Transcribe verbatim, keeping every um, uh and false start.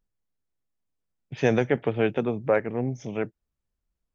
Siento que pues ahorita los backrooms